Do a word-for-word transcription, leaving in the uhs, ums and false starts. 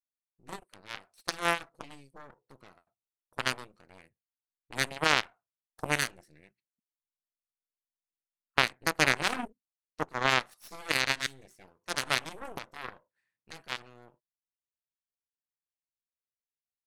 文化が北は小麦粉とか米文化で、南は米なんですね。はい。だからランとかは普通はやらないんですよ。ただまあ日本だと、なんかあの、